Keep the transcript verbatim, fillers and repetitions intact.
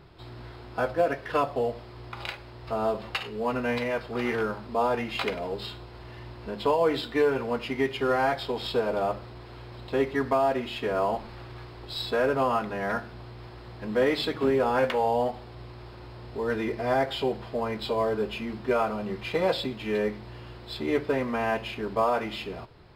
I've got a couple of one and a half liter body shells, and it's always good once you get your axle set up, take your body shell, set it on there, and basically eyeball where the axle points are that you've got on your chassis jig. See if they match your body shell.